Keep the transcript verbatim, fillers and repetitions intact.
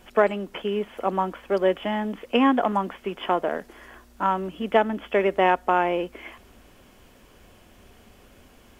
spreading peace amongst religions and amongst each other. Um, he demonstrated that by